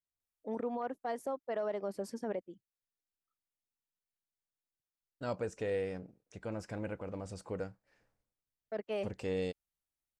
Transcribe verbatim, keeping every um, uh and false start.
Un rumor falso pero vergonzoso sobre ti. No, pues que, que conozcan mi recuerdo más oscuro, ¿Por qué? porque